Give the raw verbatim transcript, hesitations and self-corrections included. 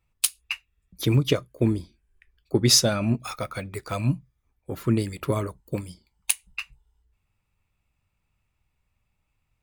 Kimu kya kkumi kubisaamu akakadde kamu ofuna emitwalo kkumi.